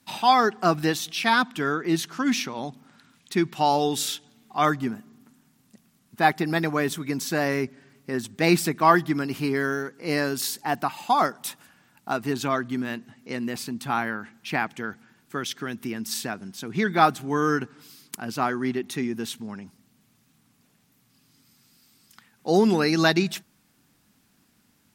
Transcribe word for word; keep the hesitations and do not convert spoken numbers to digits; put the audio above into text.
heart of this chapter is crucial to Paul's argument. In fact, in many ways we can say his basic argument here is at the heart of his argument in this entire chapter, First Corinthians seven. So hear God's word as I read it to you this morning. Only let each